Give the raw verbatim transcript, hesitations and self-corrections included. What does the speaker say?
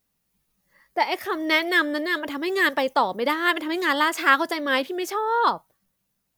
แต่ไอ้คำแนะนำนั้นน่ะ มันทำให้งานไปต่อไม่ได้ มันทำให้งานล่าช้า เข้าใจไหม? พี่ไม่ชอบ